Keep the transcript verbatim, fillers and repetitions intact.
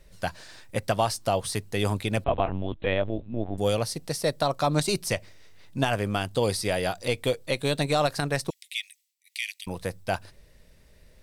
että, että vastaus sitten johonkin epävarmuuteen ja muuhun voi olla sitten se, että alkaa myös itse nälvimään toisia. Ja eikö, eikö jotenkin Alexander Stubbkin kertonut, että